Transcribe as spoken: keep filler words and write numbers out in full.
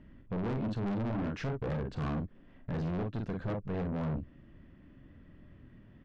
and wait until we went on our trip at a time, as he looked at the cup they had won.